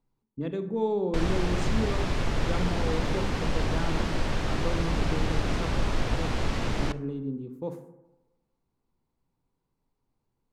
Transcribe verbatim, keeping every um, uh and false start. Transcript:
ñade goo lewru siiro jamma o fof koko jana a ɗonnoɗo dow sappo nder leydi ndi fof